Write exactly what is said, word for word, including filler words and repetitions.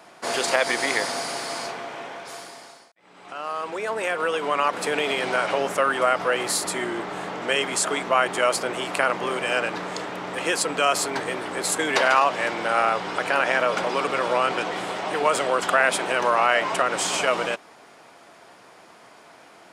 I'm just happy to be here. Um, we only had really one opportunity in that whole thirty lap race to maybe squeak by Justin. He kind of blew it in and hit some dust and, and, and scooted out, and uh, I kind of had a, a little bit of run, but it wasn't worth crashing him or I trying to shove it in.